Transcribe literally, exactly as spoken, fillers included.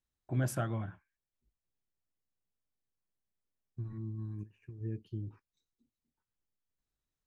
Começar agora. Hum, deixa eu ver aqui.